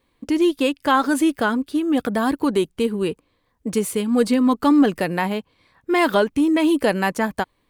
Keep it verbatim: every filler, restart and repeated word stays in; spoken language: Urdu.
ڈری کے کاغذی کام کی مقدار کو دیکھتے ہوئے جسے مجھے مکمل کرنا ہے، میں غلطی نہیں کرنا چاہتا۔